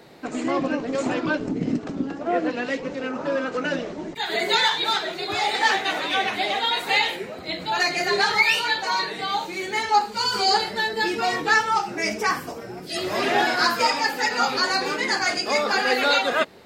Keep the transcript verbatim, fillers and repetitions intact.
Firmado por el señor Naimán. Esa es la ley que tienen ustedes la CONADI. Señora, no, te voy a ayudar, señora. Para que la hagamos resulta, firmemos todos y pongamos rechazo. Así hay que hacerlo a la primera para que quede.